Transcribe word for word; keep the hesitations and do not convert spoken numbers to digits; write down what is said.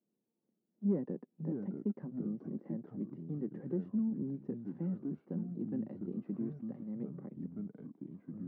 Yeah, that, that yeah, taxi companies yeah, intend to retain the traditional metered fare system even as they introduce dynamic pricing.